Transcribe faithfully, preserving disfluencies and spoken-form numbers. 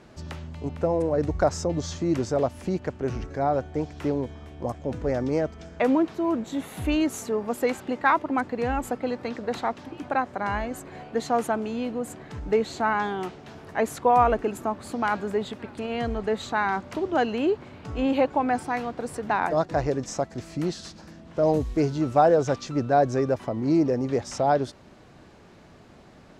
Então a educação dos filhos ela fica prejudicada, tem que ter um, um acompanhamento. É muito difícil você explicar para uma criança que ele tem que deixar tudo para trás, deixar os amigos, deixar a escola que eles estão acostumados desde pequeno, deixar tudo ali e recomeçar em outra cidade. É uma carreira de sacrifícios, então perdi várias atividades aí da família, aniversários.